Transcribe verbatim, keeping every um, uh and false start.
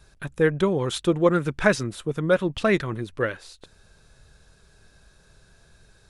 At their door stood one of the peasants with a metal plate on his breast.